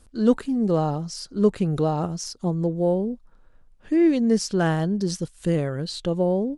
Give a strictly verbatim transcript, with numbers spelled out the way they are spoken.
Looking glass, looking glass on the wall, who in this land is the fairest of all?